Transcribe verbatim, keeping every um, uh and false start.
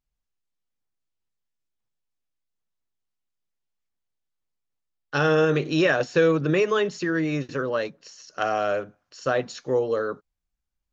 Um, yeah, so the mainline series are like uh side scroller